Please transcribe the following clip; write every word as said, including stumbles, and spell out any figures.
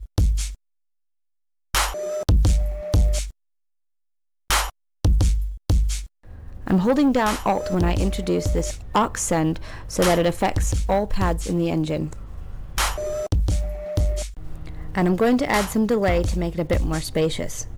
I'm holding down Alt when I introduce this aux send so that it affects all pads in the engine. And I'm going to add some delay to make it a bit more spacious.